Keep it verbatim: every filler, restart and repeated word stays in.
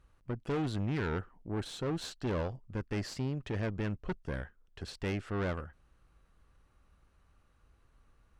But those nearer were so still that they seemed to have been put there to stay forever.